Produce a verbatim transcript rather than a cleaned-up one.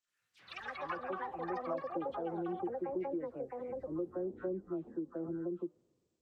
five hundred fifty-two, five hundred fifty-two, five hundred fifty-two.